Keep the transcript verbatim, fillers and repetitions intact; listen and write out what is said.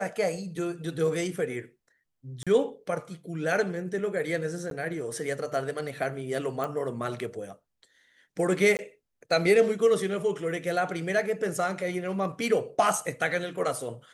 es que ahí yo, yo tengo que diferir. Yo particularmente lo que haría en ese escenario sería tratar de manejar mi vida lo más normal que pueda. Porque también es muy conocido en el folclore que a la primera que pensaban que alguien era un vampiro, paz, estaca en el corazón.